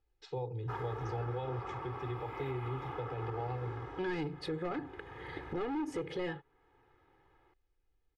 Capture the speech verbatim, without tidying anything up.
fort, mais tu vois, des endroits où tu peux te téléporter et d'autres où tu n'as pas le droit. Et... Oui, tu vois. Non, non, c'est clair.